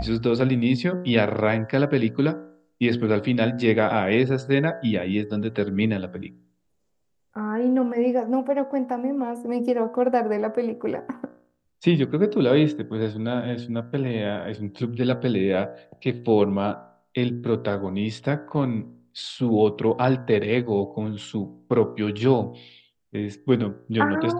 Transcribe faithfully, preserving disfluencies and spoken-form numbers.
esos dos al inicio y arranca la película y después al final llega a esa escena y ahí es donde termina la película. Ay, no me digas, no, pero cuéntame más, me quiero acordar de la película. Sí, yo creo que tú la viste, pues es una, es una pelea, es un club de la pelea que forma el protagonista con su otro alter ego, con su propio yo. Es, bueno, yo no te,